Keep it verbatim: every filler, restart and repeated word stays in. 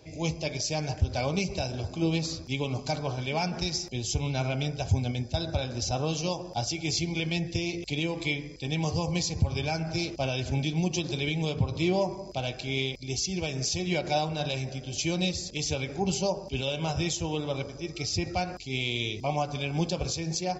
Cuesta que sean las protagonistas de los clubes, digo en los cargos relevantes, pero son una herramienta fundamental para el desarrollo, así que simplemente creo que tenemos dos meses por delante para difundir mucho el telebingo deportivo, para que le sirva en serio a cada una de las instituciones ese recurso, pero además de eso vuelvo a repetir que sepan que vamos a tener mucha presencia